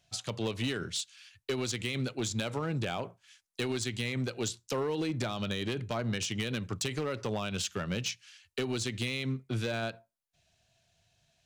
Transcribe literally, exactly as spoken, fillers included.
last couple of years. It was a game that was never in doubt. It was a game that was thoroughly dominated by Michigan, in particular at the line of scrimmage. It was a game that